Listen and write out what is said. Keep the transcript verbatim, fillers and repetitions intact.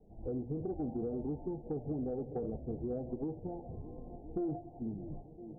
El Centro Cultural Ruso fue fundado por la sociedad rusa Pushkin.